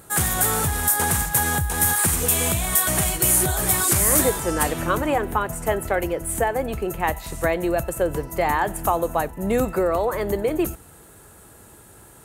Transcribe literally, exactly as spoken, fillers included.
And it's a night of comedy on Fox ten starting at seven. You can catch brand new episodes of Dads, followed by New Girl and the Mindy